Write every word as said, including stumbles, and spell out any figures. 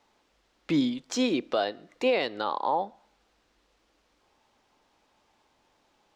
笔记本电脑